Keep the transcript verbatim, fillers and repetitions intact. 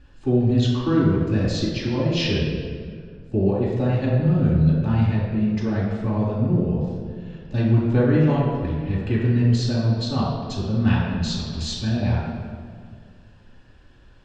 form his crew of their situation, for if they had known that they had been dragged farther north, they would very likely have given themselves up to the madness of despair.